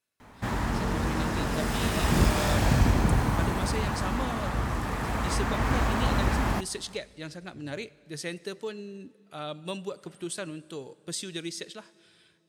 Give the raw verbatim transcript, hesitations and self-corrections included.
pada masa yang sama disebabkan ini adalah satu research gap yang sangat menarik, the center pun uh, membuat keputusan untuk pursue the research lah.